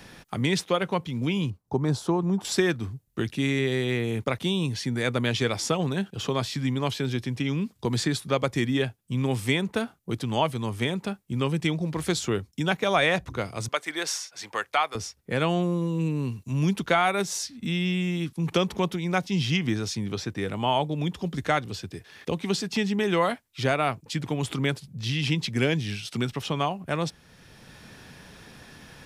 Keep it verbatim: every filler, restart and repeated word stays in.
A minha história com a Pinguim começou muito cedo, porque para quem assim, é da minha geração, né? Eu sou nascido em mil novecentos e oitenta e um, comecei a estudar bateria em noventa, oitenta e nove, noventa e noventa e um como professor. E naquela época, as baterias as importadas eram muito caras e um tanto quanto inatingíveis assim de você ter. Era algo muito complicado de você ter. Então o que você tinha de melhor, que já era tido como instrumento de gente grande, instrumento profissional, eram as